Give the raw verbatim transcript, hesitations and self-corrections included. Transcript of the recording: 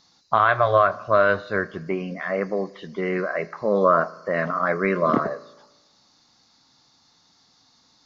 I'm a lot closer to being able to do a pull-up than I realized.